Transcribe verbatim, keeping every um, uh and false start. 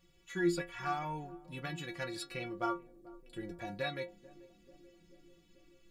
curious, like how you mentioned it kind of just came about during the pandemic.